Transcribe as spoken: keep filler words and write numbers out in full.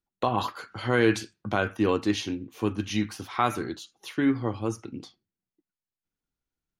Bach heard about the audition for "The Dukes of Hazzard" through her husband.